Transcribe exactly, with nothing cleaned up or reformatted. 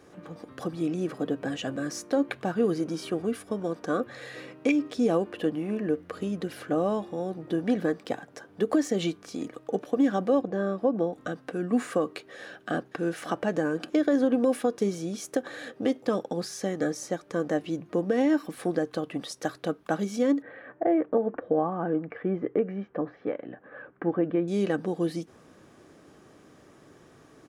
premier livre de Benjamin Stock, paru aux éditions Rue Fromentin et qui a obtenu le prix de Flore en deux mille vingt-quatre. De quoi s'agit-il? Au premier abord d'un roman un peu loufoque, un peu frappadingue et résolument fantaisiste, mettant en scène un certain David Baumer, fondateur d'une start-up parisienne, et en proie à une crise existentielle. Pour égayer la morosité